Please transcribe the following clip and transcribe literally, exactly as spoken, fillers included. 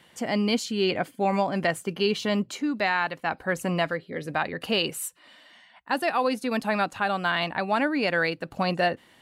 to initiate a formal investigation. Too bad if that person never hears about your case. As I always do when talking about Title nine, I want to reiterate the point that